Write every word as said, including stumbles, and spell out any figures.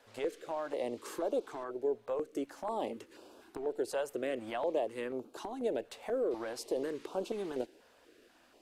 Gift card and credit card were both declined. The worker says the man yelled at him, calling him a terrorist, and then punching him in the